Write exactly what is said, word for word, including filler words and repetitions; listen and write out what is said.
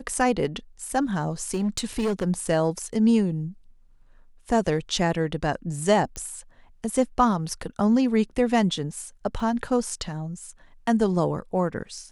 excited, somehow seemed to feel themselves immune. Feather chattered about Zeps, as if bombs could only wreak their vengeance upon coast towns and the lower orders.